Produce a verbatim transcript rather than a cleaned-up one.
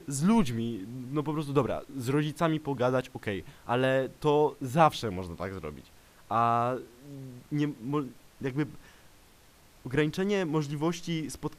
z ludźmi, no po prostu dobra, z rodzicami pogadać, okej, okay, ale to zawsze można tak zrobić, a nie, jakby ograniczenie możliwości spotkania